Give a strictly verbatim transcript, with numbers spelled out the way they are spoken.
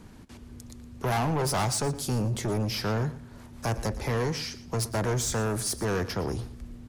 Brown was also keen to ensure that the parish was better served spiritually.